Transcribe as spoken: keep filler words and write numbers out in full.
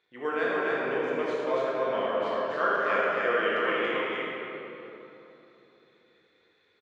You are now in the northwest quadrant of Mars. Chart map area twenty twenty.